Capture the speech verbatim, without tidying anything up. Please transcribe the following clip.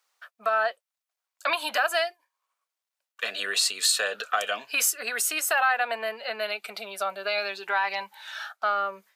But, I mean, he does it. And he receives said item. He's, he receives said item, and then and then it continues on to there. There's a dragon. Um,